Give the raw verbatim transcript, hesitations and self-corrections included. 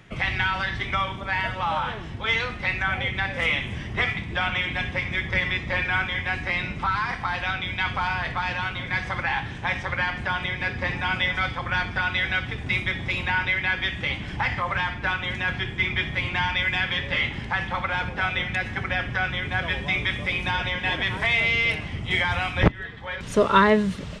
Ten dollars and go for that lot. Well, ten down here, not ten. Ten down here, not ten. Ten is ten down here, not ten. Five, five down here, not five. Five down here, not seven down. That's seven down here, not ten down here, not seven down here, not fifteen. Fifteen down here, not fifteen. That's twelve down here, not fifteen. Fifteen down here, not fifteen. That's twelve down here, not seven down here, not fifteen. Fifteen down here, not fifteen. You got them there. So I've